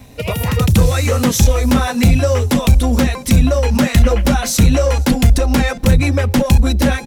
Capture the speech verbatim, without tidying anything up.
Yo no soy Manilo, con tu estilo me lo vacilo. Tú te me pegas y me pongo y tranquilo.